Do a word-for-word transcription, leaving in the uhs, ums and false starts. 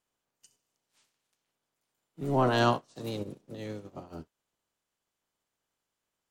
Anyone else? Any new uh,